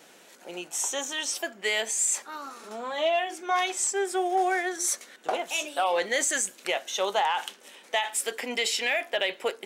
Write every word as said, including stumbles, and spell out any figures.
We need scissors for this. Oh. There's my scissors. Do we have and oh, and this is, yep, show that. That's the conditioner that I put